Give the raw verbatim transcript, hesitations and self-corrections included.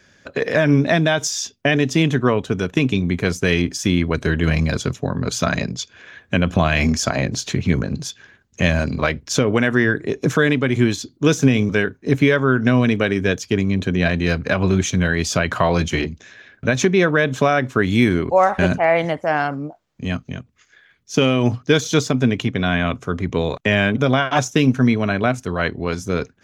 And and that's and it's integral to the thinking because they see what they're doing as a form of science and applying science to humans. And like, so whenever you're, for anybody who's listening there, if you ever know anybody that's getting into the idea of evolutionary psychology, that should be a red flag for you. Or vegetarianism. Uh, yeah, yeah. So that's just something to keep an eye out for people. And the last thing for me when I left the right was that